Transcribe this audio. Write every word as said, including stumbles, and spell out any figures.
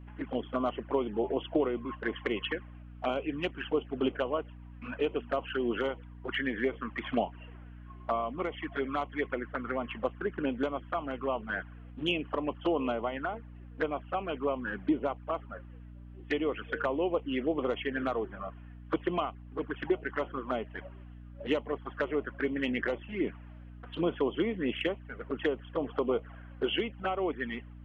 откликнулся на нашу просьбу о скорой и быстрой встрече, и мне пришлось публиковать это ставшее уже очень известным письмо. Мы рассчитываем на ответ Александра Ивановича Бастрыкина. Для нас самое главное не информационная война, для нас самое главное безопасность Сережи Соколова и его возвращение на родину. Фатима, вы по себе прекрасно знаете. Я просто скажу это в применении к России. Смысл жизни и счастья заключается в том, чтобы жить на родине